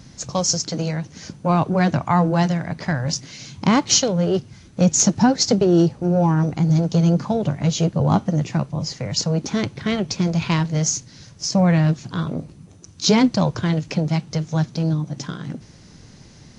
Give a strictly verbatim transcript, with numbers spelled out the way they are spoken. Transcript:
It's closest to the Earth, where, where the, our weather occurs. Actually, it's supposed to be warm and then getting colder as you go up in the troposphere. So we kind of tend to have this sort of um, gentle kind of convective lifting all the time.